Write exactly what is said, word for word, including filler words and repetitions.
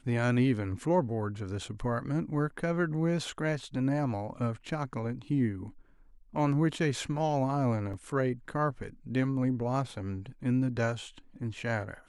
The uneven floorboards of this apartment were covered with scratched enamel of chocolate hue, on which a small island of frayed carpet dimly blossomed in the dust and shadows.